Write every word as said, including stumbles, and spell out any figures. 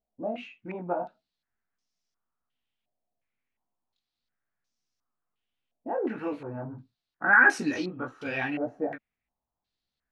ماشي، مين بقى؟ يا عم مش بتهزر يا عم، انا عارف اللعيب بس يعني بس يعني